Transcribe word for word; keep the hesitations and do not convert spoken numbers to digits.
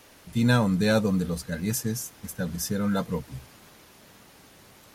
Dina ondea donde los galeses establecieron la propia.